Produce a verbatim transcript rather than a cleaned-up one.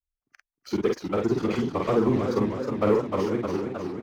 Ce texte va peut-être vite, va pas le long, alors, alors, alors, alors,